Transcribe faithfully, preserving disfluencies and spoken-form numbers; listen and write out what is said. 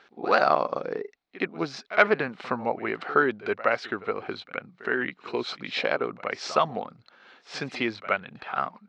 Well, it was evident from what we have heard that Baskerville has been very closely shadowed by someone since he has been in town.